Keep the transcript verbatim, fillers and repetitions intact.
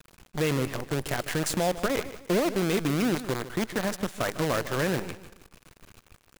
They may help in capturing small prey, or they may be used when the creature has to fight a larger enemy.